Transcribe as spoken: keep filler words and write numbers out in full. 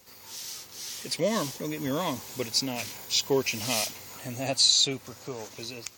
It's warm, don't get me wrong, but it's not scorching hot. And that's super cool because